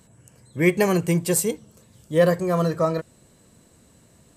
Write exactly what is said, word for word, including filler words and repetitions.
వీటినే మనం థింక్ చేసి ఏ రకంగా మనది కాంగ్రెస్